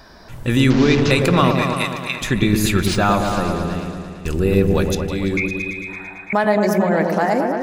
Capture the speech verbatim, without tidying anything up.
If you would take a moment and introduce yourself, say your name, you live, what you do. My name is Moira Clay.